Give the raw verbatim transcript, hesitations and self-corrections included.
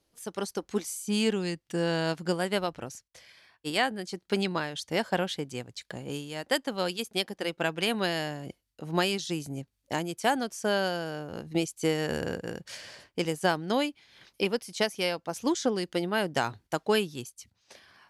Ца просто пульсирует, э, в голове вопрос. И я, значит, понимаю, что я хорошая девочка, и от этого есть некоторые проблемы в моей жизни. Они тянутся вместе, э, или за мной. И вот сейчас я её послушала и понимаю: да, такое есть.